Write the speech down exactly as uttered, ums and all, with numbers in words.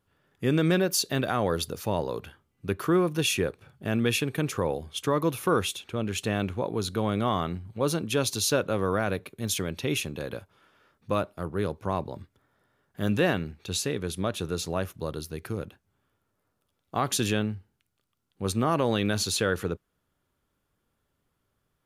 In the minutes and hours that followed, the crew of the ship and Mission Control struggled first to understand what was going on wasn't just a set of erratic instrumentation data, but a real problem, and then to save as much of this lifeblood as they could. Oxygen was not only necessary for the